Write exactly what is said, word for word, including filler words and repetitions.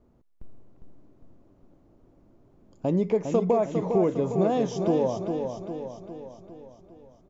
Они как собаки ходят, знаешь что?